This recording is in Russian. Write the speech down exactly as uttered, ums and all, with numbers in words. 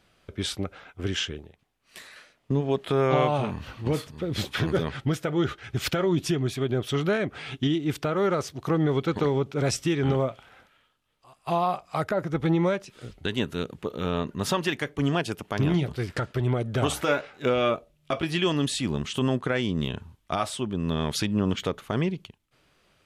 написано в решении. Ну вот, а, э... вот да. Мы с тобой вторую тему сегодня обсуждаем, и, и второй раз, кроме вот этого вот растерянного... А, а как это понимать? Да нет, э, на самом деле, как понимать, это понятно. Нет, как понимать, да. Просто э, определенным силам, что на Украине, а особенно в Соединенных Штатах Америки,